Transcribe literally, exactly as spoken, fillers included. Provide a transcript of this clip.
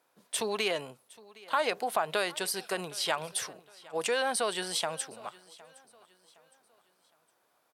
初恋，他也不反对，就是跟你相处。我觉得那时候就是相处嘛。